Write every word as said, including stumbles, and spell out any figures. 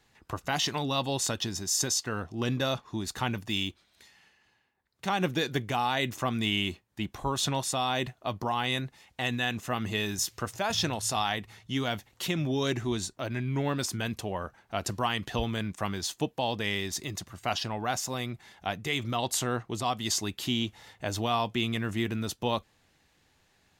professional level, such as his sister Linda, who is kind of the kind of the, the guide from the the personal side of Brian. And then from his professional side, you have Kim Wood, who is an enormous mentor uh, to Brian Pillman from his football days into professional wrestling. Uh, Dave Meltzer was obviously key as well, being interviewed in this book.